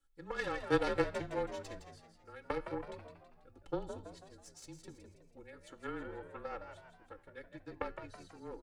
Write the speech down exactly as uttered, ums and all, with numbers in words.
In my outfit, I had two large tents, nine by fourteen, and the poles of these tents, it seemed to me, would answer very well for ladders if I connected them by pieces of rope